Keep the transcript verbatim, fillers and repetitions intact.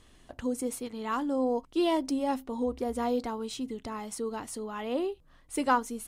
ထိုးစစ်ဆင်နေတာလို့ K N D F ဗဟိုပြန်ကြားရေးတာဝန်ရှိသူတာရဲဆိုးကဆိုပါတယ်စစ်ကောင်စီစ